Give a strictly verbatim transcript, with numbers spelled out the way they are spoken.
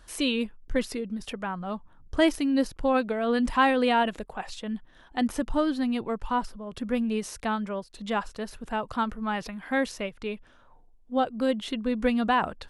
See, pursued Mister Brownlow, placing this poor girl entirely out of the question, and supposing it were possible to bring these scoundrels to justice without compromising her safety, what good should we bring about?